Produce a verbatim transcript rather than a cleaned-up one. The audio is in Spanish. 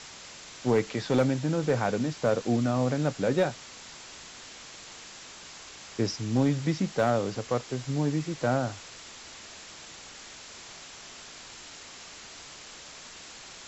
Fue que solamente nos dejaron estar una hora en la playa. Es muy visitado, esa parte es muy visitada.